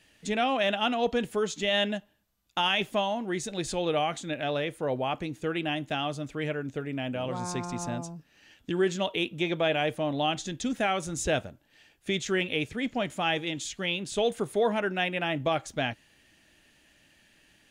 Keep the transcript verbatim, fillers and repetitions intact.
You know, an unopened first-gen iPhone recently sold at auction at L A for a whopping thirty-nine thousand three hundred thirty-nine dollars and sixty cents. Wow. The original eight gigabyte iPhone launched in two thousand seven, featuring a three point five inch screen, sold for four hundred ninety-nine bucks back.